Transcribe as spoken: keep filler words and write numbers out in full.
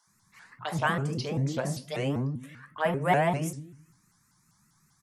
I found it interesting. I read